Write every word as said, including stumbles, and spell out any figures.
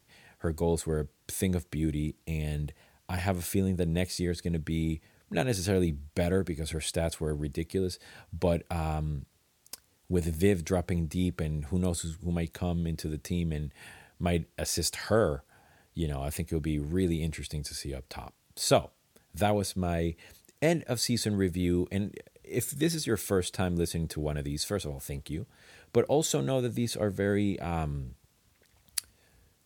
Her goals were a thing of beauty, and I have a feeling that next year is going to be not necessarily better because her stats were ridiculous, but um, with Viv dropping deep and who knows who, who might come into the team and might assist her, you know, I think it'll be really interesting to see up top. So that was my end of season review. And if this is your first time listening to one of these, first of all, thank you. But also know that these are very... Um,